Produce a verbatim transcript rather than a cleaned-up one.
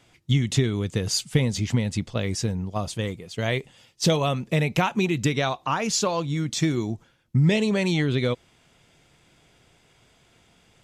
you two at this fancy schmancy place in Las Vegas, right? So, um, and it got me to dig out. I saw you two many, many years ago.